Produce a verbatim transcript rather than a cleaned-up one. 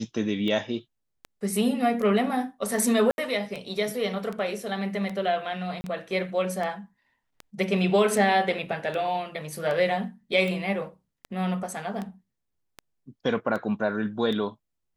irte de viaje. Pues sí, no hay problema. O sea, si me voy de viaje y ya estoy en otro país, solamente meto la mano en cualquier bolsa, de que mi bolsa, de mi pantalón, de mi sudadera, y hay dinero. No, no pasa nada. Pero para comprar el vuelo